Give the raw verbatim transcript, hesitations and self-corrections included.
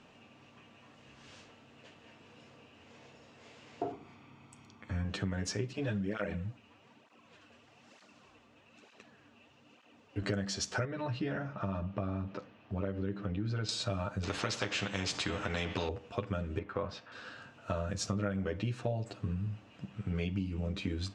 And two minutes eighteen, and we are in. You can access terminal here, uh, but what I would recommend users uh, as the first action is to enable Podman, because uh, it's not running by default. Um, maybe you want to use